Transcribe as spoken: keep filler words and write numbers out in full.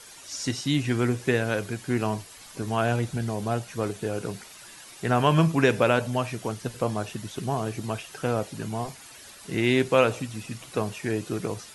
Si, si, je veux le faire un peu plus lentement, à un rythme normal, tu vas le faire. Donc, généralement, même pour les balades, moi, je ne connaissais pas marcher doucement, hein, je marche très rapidement. Et par la suite, je suis tout en sueur et tout. Donc,